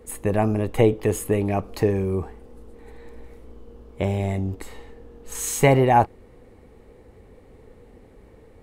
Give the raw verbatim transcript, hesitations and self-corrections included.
that I'm going to take this thing up to and set it out